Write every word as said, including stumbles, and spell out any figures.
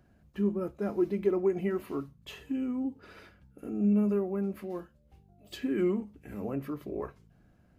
do about that. We did get a win here for two, another win for two, and a win for four.